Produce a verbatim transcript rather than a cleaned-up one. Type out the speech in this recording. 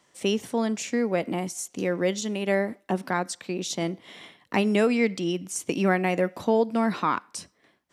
faithful and true witness, the originator of God's creation, I know your deeds, that you are neither cold nor hot.